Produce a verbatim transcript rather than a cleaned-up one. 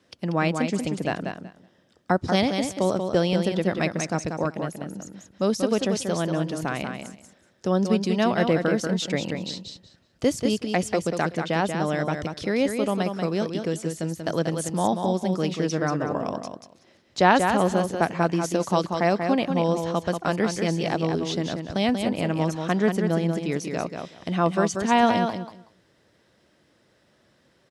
and why, and it's, why interesting it's interesting to them. them. Our planet, Our planet is full of billions, billions of different, different microscopic, microscopic organisms, organisms, most of which, which are still unknown to science. science. The ones we do know are diverse and strange. This week, I spoke with Doctor Jazz Miller about the curious little microbial ecosystems that live in small holes in glaciers around the world. Jazz tells us about how these so-called cryoclonate holes help us understand the evolution of plants and animals hundreds of millions of years ago, and how versatile and